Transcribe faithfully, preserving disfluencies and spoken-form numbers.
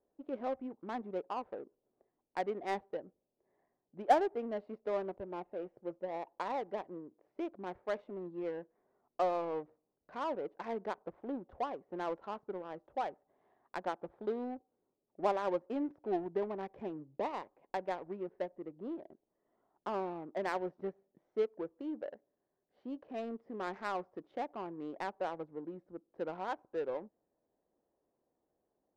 He could help you. Mind you, they offered. I didn't ask them. The other thing that she's throwing up in my face was that I had gotten sick my freshman year of college. I had got the flu twice, and I was hospitalized twice. I got the flu while I was in school. Then when I came back, I got reinfected again. Um, and I was just sick with fever. She came to my house to check on me after I was released with, to the hospital.